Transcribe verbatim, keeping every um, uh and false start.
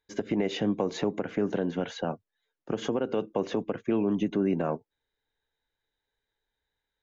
es defineixen pel seu perfil transversal, però sobretot pel seu perfil longitudinal.